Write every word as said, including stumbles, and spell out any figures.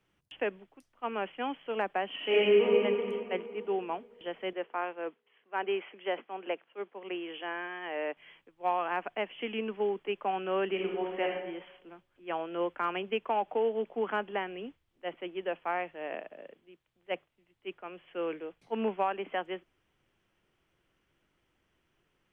Je fais beaucoup de promotions sur la page Facebook de la municipalité d'Aumont. J'essaie de faire euh, souvent des suggestions de lecture pour les gens, euh, voir afficher les nouveautés qu'on a, les nouveaux services. Là. Puis on a quand même des concours au courant de l'année, d'essayer de faire euh, des petites activités comme ça, là, promouvoir les services